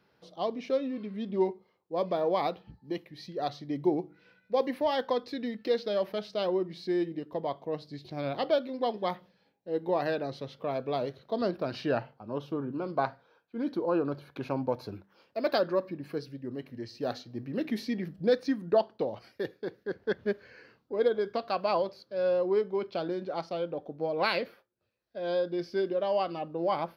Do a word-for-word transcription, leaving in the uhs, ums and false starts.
I'll be showing you the video one by one, make you see as they go. But before I continue, in case that your first time will be say you come across this channel, I beg you uh, go ahead and subscribe, like, comment and share, and also remember you need to on your notification button. And make I drop you the first video, make you the see as they be, make you see the native doctor. Whether they talk about uh, we go challenge Asare Dokubo live. Uh, they say the other one at the W A F.